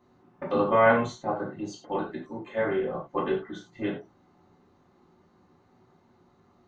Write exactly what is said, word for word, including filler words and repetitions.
Urban started his political career for the Christian.